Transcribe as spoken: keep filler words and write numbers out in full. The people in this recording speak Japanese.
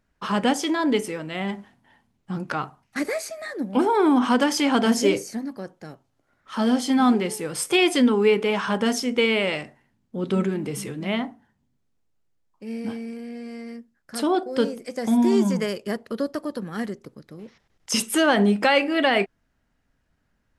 裸足なんですよね。なんか。裸足なの？うん、裸足、裸あ、え、足。知らなかった。裸足えー、なんですよ。ステージの上で裸足でうんうんう踊るんですよんうん。ね。えなー、かちょっと、っこいい。え、じゃあうステージん。でや、踊ったこともあるってこと？実はにかいぐらい